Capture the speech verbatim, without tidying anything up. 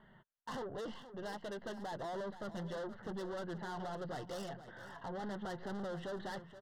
I wish that I could have took back all those fucking jokes, because it was a time where I was like, damn, I wonder if like some of those jokes I